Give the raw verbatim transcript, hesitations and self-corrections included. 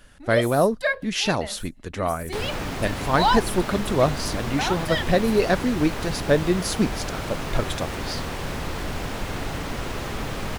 Very well, you shall sweep the drive. Then five pence will come to us, and you shall have a penny every week to spend in sweet stuff at the post office.